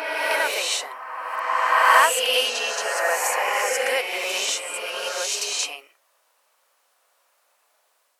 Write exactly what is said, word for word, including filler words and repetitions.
Innovation. Ask A G G's website has good innovations in English teaching.